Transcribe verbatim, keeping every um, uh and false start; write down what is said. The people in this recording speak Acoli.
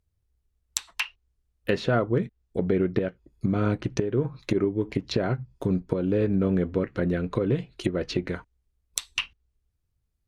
Ecawa obedo dek ma kitedo kirubo ki cak kun pole nonge bot pa nyankole ki wa cïga.